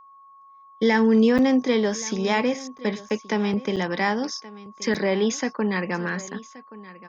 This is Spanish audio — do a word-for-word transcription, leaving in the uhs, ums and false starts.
La unión entre los sillares perfectamente labrados se realiza con argamasa.